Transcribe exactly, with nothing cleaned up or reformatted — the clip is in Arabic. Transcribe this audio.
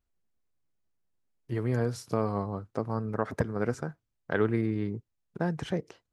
يوميها يا اسطى طبعا رحت المدرسة، قالوا لي لا انت شايل.